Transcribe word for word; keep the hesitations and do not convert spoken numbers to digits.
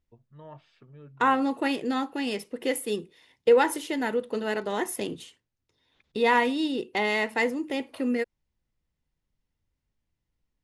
Nossa, meu Ah, eu Deus. não conhe... não a conheço, porque assim, eu assisti Naruto quando eu era adolescente. E aí, é, faz um tempo que o meu